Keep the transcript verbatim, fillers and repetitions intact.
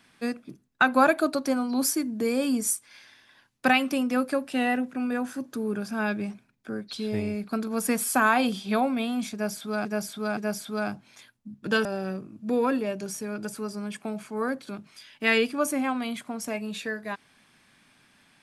Agora que eu tô tendo lucidez pra entender o que eu quero pro meu futuro, sabe? Sim. Porque quando você sai realmente da sua, da sua, da sua da bolha, do seu, da sua zona de conforto, é aí que você realmente consegue enxergar.